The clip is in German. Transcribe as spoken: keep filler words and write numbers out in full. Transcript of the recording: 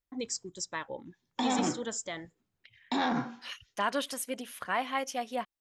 nichts Gutes bei rum. Wie siehst du das denn? Dadurch, dass wir die Freiheit ja hier